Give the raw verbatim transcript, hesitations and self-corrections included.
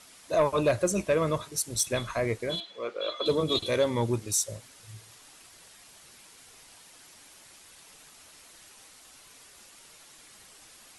لا هو اللي اعتزل تقريبا واحد اسمه اسلام حاجه كده، حوده بندق تقريبا موجود لسه.